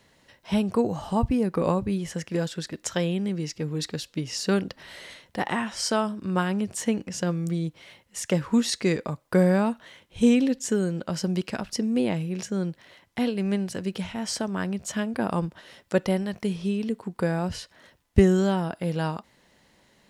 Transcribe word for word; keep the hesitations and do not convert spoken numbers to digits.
have en god hobby at gå op i, så skal vi også huske at træne, vi skal huske at spise sundt. Der er så mange ting, som vi skal huske at gøre hele tiden, og som vi kan optimere hele tiden. Alt imens, at vi kan have så mange tanker om, hvordan at det hele kunne gøres bedre, eller